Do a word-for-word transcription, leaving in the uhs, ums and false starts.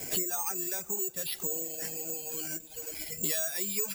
لعلكم تشكرون. يا أيها